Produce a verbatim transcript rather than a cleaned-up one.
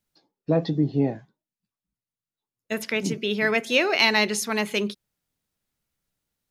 Glad to be here. It's great to be here with you. And I just want to thank